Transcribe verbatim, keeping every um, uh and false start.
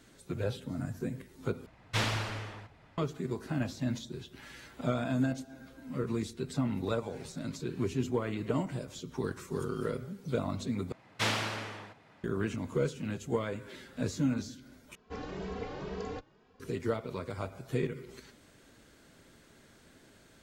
It's the best one, I think. But most people kind of sense this, uh, and that's, or at least at some level sense it, which is why you don't have support for uh, balancing the budget. Your original question, it's why as soon as they drop it like a hot potato.